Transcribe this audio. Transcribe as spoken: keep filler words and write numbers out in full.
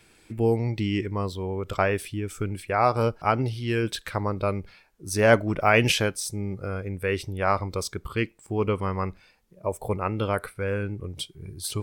die immer so drei, vier, fünf Jahre anhielt, kann man dann sehr gut einschätzen, in welchen Jahren das geprägt wurde, weil man aufgrund anderer Quellen und